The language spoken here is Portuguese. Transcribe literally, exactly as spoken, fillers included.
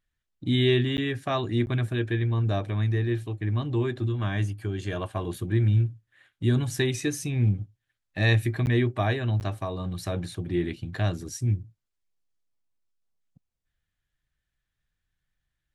E ele falou, e quando eu falei pra ele mandar pra mãe dele, ele falou que ele mandou e tudo mais, e que hoje ela falou sobre mim. E eu não sei se assim, é, fica meio pai eu não tá falando, sabe, sobre ele aqui em casa, assim.